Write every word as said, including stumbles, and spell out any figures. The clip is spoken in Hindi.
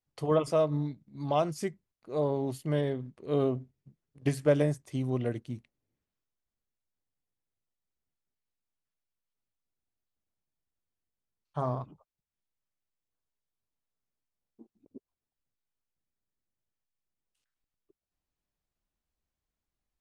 थोड़ा सा म- मानसिक अ, उसमें डिसबैलेंस थी वो लड़की। हाँ।